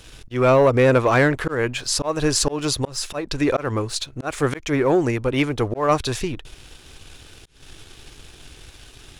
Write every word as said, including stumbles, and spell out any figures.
Buell, a man of iron courage, saw that his soldiers must fight to the uttermost, not for victory only, but even to ward off defeat.